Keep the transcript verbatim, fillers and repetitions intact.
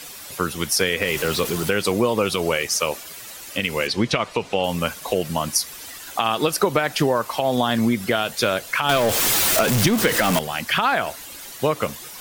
would say, hey, there's a, there's a will, there's a way. So anyways, we talk football in the cold months. Uh, let's go back to our call line. We've got uh, Kyle uh, Dupik on the line. Kyle, welcome.